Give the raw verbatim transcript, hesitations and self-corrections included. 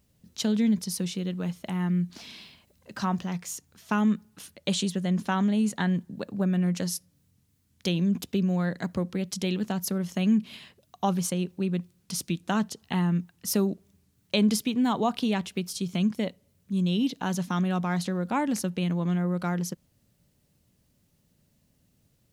children. It's associated with um, complex fam- issues within families, and w- women are just deemed to be more appropriate to deal with that sort of thing. Obviously, we would dispute that. Um, so in disputing that, what key attributes do you think that you need as a family law barrister, regardless of being a woman or regardless of